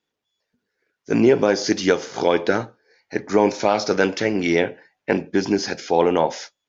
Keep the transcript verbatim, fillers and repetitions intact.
The nearby city of Reutter had grown faster than Tangier and business had fallen off.